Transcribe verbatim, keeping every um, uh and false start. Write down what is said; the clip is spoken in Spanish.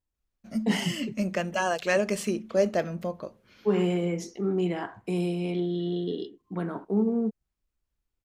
Encantada, claro que sí. Cuéntame un poco. Pues mira, el, bueno, un